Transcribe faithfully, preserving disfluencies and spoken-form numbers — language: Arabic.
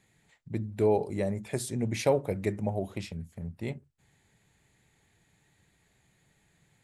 بده يعني تحس انه بشوكك قد ما هو خشن، فهمتي؟